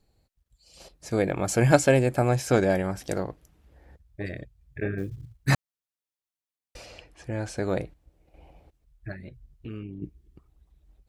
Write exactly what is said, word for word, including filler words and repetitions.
すごいね。まあ、それはそれで楽しそうではありますけど。ね、うん。それはすごい。はい。うん。